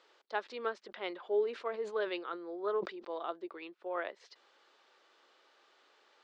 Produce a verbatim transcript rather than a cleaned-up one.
Tufty must depend wholly for his living on the little people of the Green Forest.